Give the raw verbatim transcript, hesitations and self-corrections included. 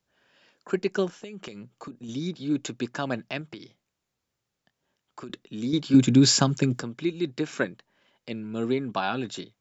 Critical thinking could lead you to become an M P, could lead you to do something completely different in marine biology,